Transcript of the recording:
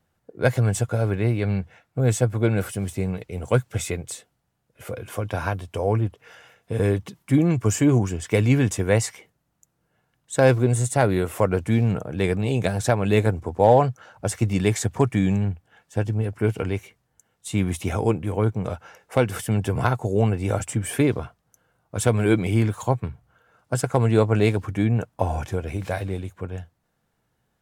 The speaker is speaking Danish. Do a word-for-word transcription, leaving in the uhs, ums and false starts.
Hvad kan man så gøre ved det? Jamen, nu er jeg så begyndt med, for eksempel, hvis det er en, en rygpatient, folk, der har det dårligt. Øh, dynen på sygehuset skal alligevel til vask. Så er jeg begyndt, så tager vi jo for der dynen og lægger den en gang sammen og lægger den på borgen, og så skal de lægge sig på dynen. Så er det mere blødt at ligge. Sige, hvis de har ondt i ryggen, og folk, som har corona, de har også typisk feber, og så er man øm i hele kroppen. Og så kommer de op og lægger på dynen. Åh, det var da helt dejligt at ligge på det.